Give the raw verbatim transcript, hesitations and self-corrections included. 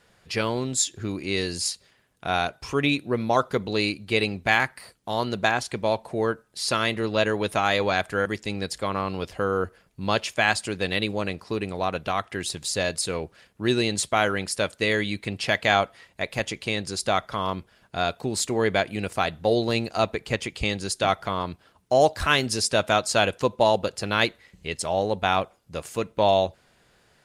Jones, who is uh, pretty remarkably getting back on the basketball court, signed her letter with Iowa after everything that's gone on with her much faster than anyone, including a lot of doctors, have said. So really inspiring stuff there. You can check out at catch it kansas dot com. Uh, cool story about Unified Bowling up at catch it kansas dot com. All kinds of stuff outside of football, but tonight it's all about the football.